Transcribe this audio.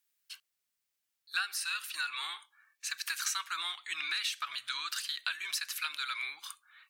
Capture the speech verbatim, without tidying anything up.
L'âme sœur, finalement, c'est peut-être simplement une mèche parmi d'autres qui allume cette flamme de l'amour